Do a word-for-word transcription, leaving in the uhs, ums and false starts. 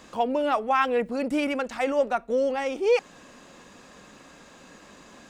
ของมึงอะว่างในพื้นที่ที่มันใช้ร่วมกับกูไงเฮีย